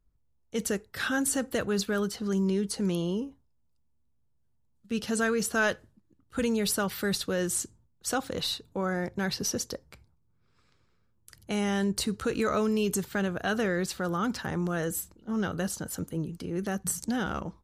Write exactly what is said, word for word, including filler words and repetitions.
it's a concept that was relatively new to me because I always thought putting yourself first was selfish or narcissistic. And to put your own needs in front of others for a long time was, oh no, that's not something you do. That's no.